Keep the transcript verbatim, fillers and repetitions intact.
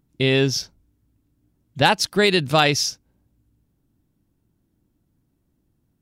is that's great advice.